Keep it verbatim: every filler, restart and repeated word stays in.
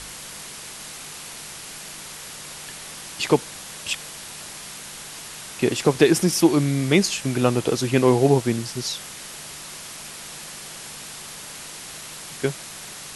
Ich glaube, ich, ja, ich glaube, der ist nicht so im Mainstream gelandet, also hier in Europa wenigstens. Okay.